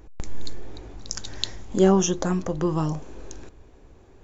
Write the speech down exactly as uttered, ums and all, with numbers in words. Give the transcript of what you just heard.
я уже там побывал